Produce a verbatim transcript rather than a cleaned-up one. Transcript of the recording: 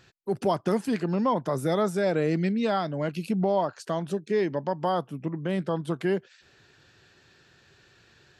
O Poatan fica, meu irmão, tá zero a zero, é M M A, não é kickbox, tal, não sei o quê, papapá, tudo, tudo bem, tal, não sei o quê.